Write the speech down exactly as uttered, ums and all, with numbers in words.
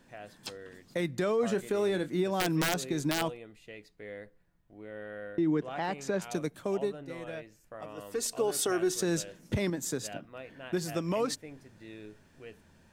Passwords. A Doge affiliate of Elon Musk is now William Shakespeare. We're with access to the coded the data of the fiscal services payment system. This is the most thing to do with